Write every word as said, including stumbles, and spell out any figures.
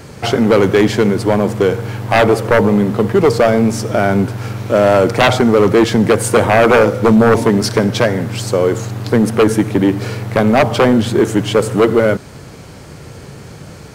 Invalidation is one of the hardest problems in computer science, and uh, cache invalidation gets the harder the more things can change. So if things basically cannot change, if it's just